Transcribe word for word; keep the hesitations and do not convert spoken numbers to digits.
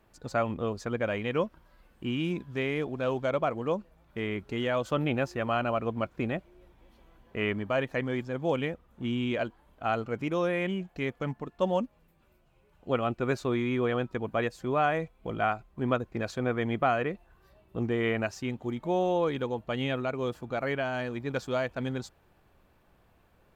o sea, un oficial de Carabineros, y de una educadora párvulo, eh, que ellas son niñas, se llama Ana Margot Martínez. Eh, mi padre es Jaime Viterbole, y al, al retiro de él, que fue en Puerto Montt, bueno, antes de eso viví obviamente por varias ciudades, por las mismas destinaciones de mi padre, donde nací en Curicó y lo acompañé a lo largo de su carrera en distintas ciudades también del sur.